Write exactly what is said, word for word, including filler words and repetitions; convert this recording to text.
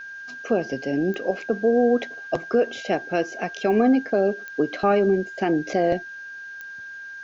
President of the Board of Good Shepherd's Ecumenical Retirement Center.